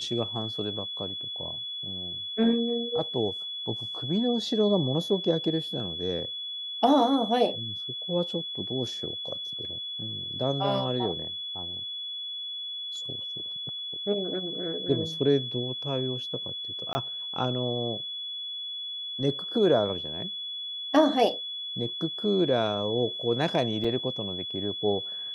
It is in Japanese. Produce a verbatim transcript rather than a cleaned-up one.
私が半袖ばっかりとか。うん、うん。あと、僕、首の後ろがものすごく焼ける人なので、ああ、はい。うん、そこはちょっとどうしようかってね。うん、だんだんあれだよね。あの、そうそう。うんうんうんうん、でも、それどう対応したかっていうと、あ、あの、ネッククーラーがあるじゃない？あ、はい。ネッククーラーをこう中に入れることのできる、こう、